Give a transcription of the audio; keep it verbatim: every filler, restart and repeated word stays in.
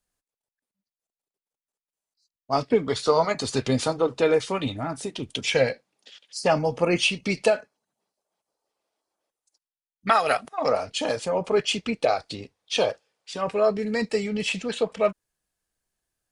Ma tu in questo momento stai pensando al telefonino, anzitutto, cioè, siamo precipitati. Maura, Maura, cioè, siamo precipitati, cioè, siamo probabilmente gli unici due sopravvissuti.